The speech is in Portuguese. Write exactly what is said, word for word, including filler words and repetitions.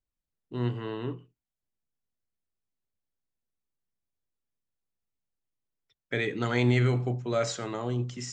Uhum. Peraí, não é em nível populacional em que